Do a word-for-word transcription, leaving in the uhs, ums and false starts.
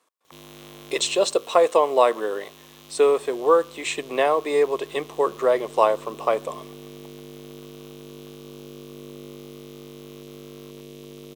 It's just a Python library, so if it worked, you should now be able to import Dragonfly from Python.